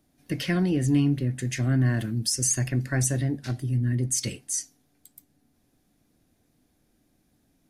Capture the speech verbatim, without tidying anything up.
The county is named after John Adams, the second President of the United States.